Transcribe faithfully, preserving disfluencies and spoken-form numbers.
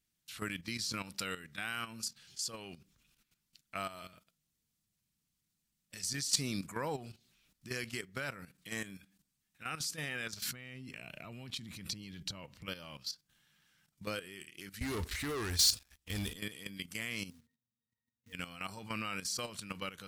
pretty decent on third downs. So uh, as this team grow, they'll get better. And, and I understand as a fan, yeah, I want you to continue to talk playoffs. But if you're a purist in the, in, in the game, you know, and I hope I'm not insulting nobody because